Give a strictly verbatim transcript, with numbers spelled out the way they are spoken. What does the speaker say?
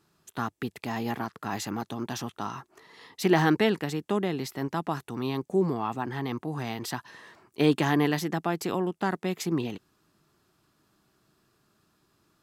aloittaa pitkää ja ratkaisematonta sotaa, sillä hän pelkäsi todellisten tapahtumien kumoavan hänen puheensa, eikä hänellä sitä paitsi ollut tarpeeksi mieli.